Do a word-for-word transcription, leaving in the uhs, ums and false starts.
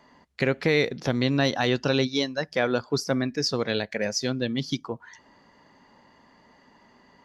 Creo que también hay, hay otra leyenda que habla justamente sobre la creación de México.